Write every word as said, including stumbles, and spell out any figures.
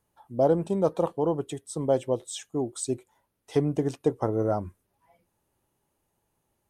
Баримтын доторх буруу бичигдсэн байж болзошгүй үгсийг тэмдэглэдэг программ.